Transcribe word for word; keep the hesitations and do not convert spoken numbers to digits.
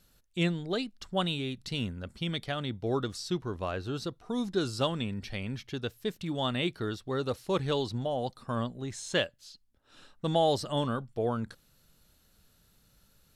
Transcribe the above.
In late twenty eighteen, the Pima County Board of Supervisors approved a zoning change to the fifty-one acres where the Foothills Mall currently sits. The mall's owner, Bourne